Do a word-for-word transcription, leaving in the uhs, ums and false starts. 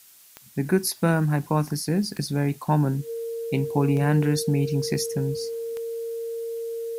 The good sperm hypothesis is very common in polyandrous mating systems.